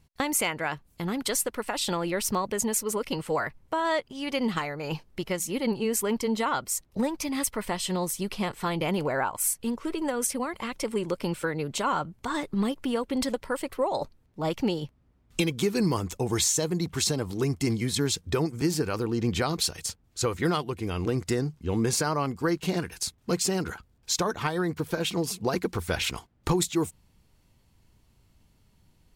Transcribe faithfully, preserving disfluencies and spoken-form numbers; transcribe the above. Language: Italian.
I'm Sandra, and I'm just the professional your small business was looking for. But you didn't hire me because you didn't use LinkedIn Jobs. LinkedIn has professionals you can't find anywhere else, including those who aren't actively looking for a new job, but might be open to the perfect role, like me. In a given month, over seventy percent of LinkedIn users don't visit other leading job sites. So if you're not looking on LinkedIn, you'll miss out on great candidates, like Sandra. Start hiring professionals like a professional. Post your